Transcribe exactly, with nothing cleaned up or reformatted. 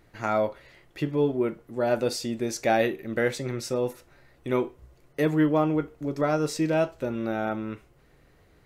how people would rather see this guy embarrassing himself. You know, everyone would, would rather see that than um,